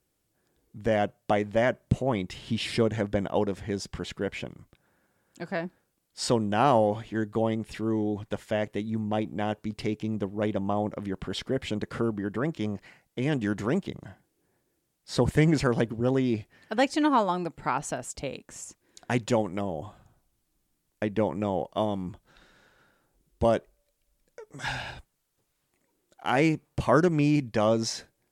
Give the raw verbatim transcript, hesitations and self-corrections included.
that by that point he should have been out of his prescription. Okay. So now you're going through the fact that you might not be taking the right amount of your prescription to curb your drinking, and you're drinking. So things are like really... I'd like to know how long the process takes. I don't know. I don't know. Um, but I, part of me does